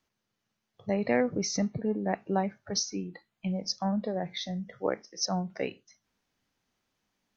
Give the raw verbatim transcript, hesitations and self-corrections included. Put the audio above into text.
Later we simply let life proceed in its own direction towards its own fate.